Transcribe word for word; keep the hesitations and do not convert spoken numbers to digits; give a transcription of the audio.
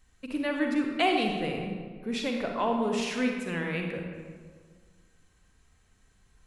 It can never do anything! Grushenka almost shrieked in her anger.